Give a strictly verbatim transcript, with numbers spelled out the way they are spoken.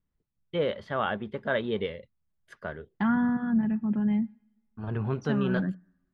で、シャワー浴びてから家で浸かる。ああ、なるほどね。まあでも本当にな、そうなんです。